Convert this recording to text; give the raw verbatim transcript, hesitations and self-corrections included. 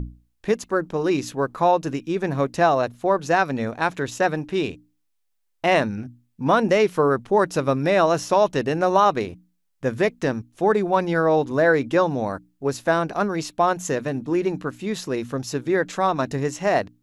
Pittsburgh police were called to the Even Hotel at Forbes Avenue after seven p m Monday for reports of a male assaulted in the lobby. The victim, forty-one-year-old Larry Gilmore, was found unresponsive and bleeding profusely from severe trauma to his head,